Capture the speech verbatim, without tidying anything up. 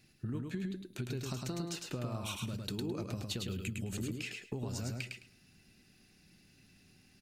L'Opud peut être atteinte par bateau à partir de Dubrovnik, Orazac,